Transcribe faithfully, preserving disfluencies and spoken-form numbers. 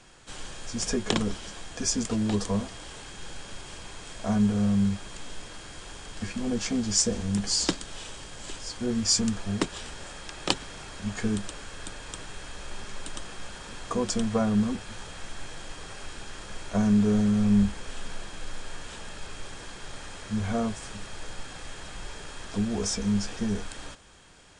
Just take a look. This is the water, and um, if you want to change the settings, it's very simple. You could go to environment and um, you have the water settings here.